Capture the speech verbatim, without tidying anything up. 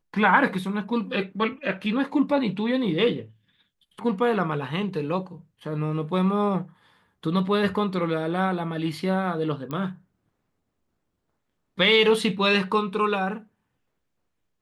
Claro, es que eso no es culpa, aquí no es culpa ni tuya ni de ella. Es culpa de la mala gente, loco. O sea, no, no podemos, tú no puedes controlar la, la malicia de los demás, pero sí puedes controlar